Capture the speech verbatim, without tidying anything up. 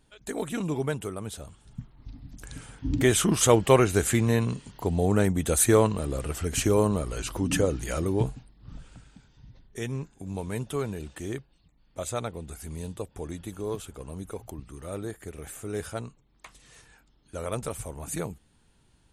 Tengo aquí un documento en la mesa que sus autores definen como una invitación a la reflexión, a la escucha, al diálogo, en un momento en el que pasan acontecimientos políticos, económicos, culturales que reflejan la gran transformación